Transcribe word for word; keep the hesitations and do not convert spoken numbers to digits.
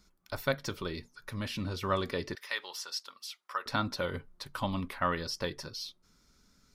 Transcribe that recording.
Effectively, the Commission has relegated cable systems, pro tanto, to common carrier status.